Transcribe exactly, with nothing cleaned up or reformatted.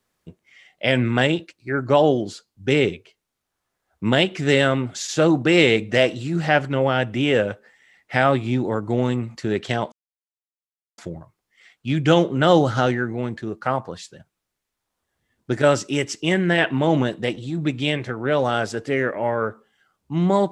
and make your goals big. Make them so big that you have no idea how you are going to account for them. You don't know how you're going to accomplish them, because it's in that moment that you begin to realize that there are multiple